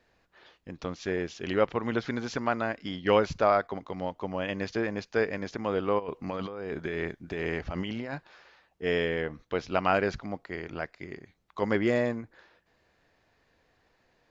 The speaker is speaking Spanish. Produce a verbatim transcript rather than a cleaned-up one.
Entonces, él iba por mí los fines de semana y yo estaba como, como, como en este, en este, en este modelo, modelo de, de- de familia. Eh, pues la madre es como que la que come bien.